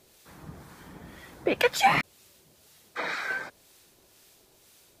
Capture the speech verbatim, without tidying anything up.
Pikachu!